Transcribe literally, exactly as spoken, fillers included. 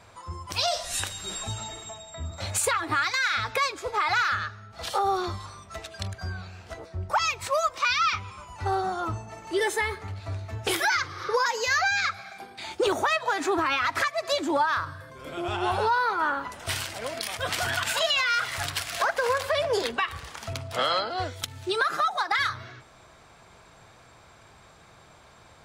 哎，想啥呢？该你出牌啦！哦，快出牌！哦，一个三，四，我赢了。你会不会出牌呀？他是地主。我忘了。哎呦我的妈！谢呀，我等会分你一半。啊、你们合伙的。